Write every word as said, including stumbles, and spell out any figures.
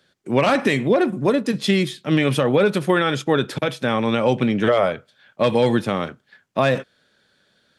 what I think, what if what if the Chiefs, I mean, I'm sorry, what if the 49ers scored a touchdown on that opening drive of overtime? Like,